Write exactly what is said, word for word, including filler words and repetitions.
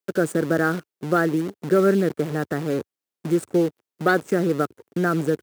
کا سربراہ والی گورنر کہلاتا ہے، جس کو بادشاہ وقت نامزد